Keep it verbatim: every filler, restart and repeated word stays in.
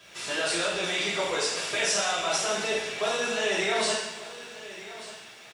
En la Ciudad de México pues pesa bastante. ¿Cuál es, digamos,